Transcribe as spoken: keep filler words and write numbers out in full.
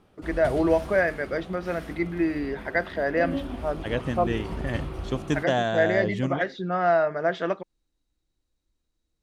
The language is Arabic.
كده، والواقعي ما يبقاش مثلا تجيب لي حاجات خياليه مش مش حاجات هتحصل لي. هنديه. شفت انت الحاجات الخياليه دي جون ويك؟ فبحس انها ملهاش علاقه.